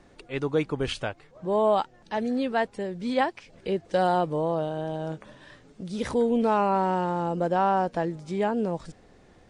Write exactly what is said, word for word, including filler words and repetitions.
Edo gaiko bestak? Bo, amini bat biak, eta bo, uh, giro una bada taldian,